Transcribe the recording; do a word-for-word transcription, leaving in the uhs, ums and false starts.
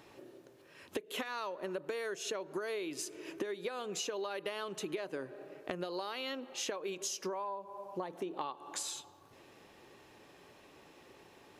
The cow and the bear shall graze, their young shall lie down together, and the lion shall eat straw like the ox.